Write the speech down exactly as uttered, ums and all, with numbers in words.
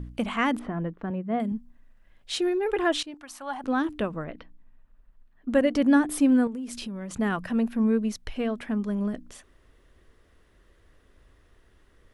It had sounded funny then. She remembered how she and Priscilla had laughed over it. But it did not seem in the least humorous now, coming from Ruby's pale, trembling lips.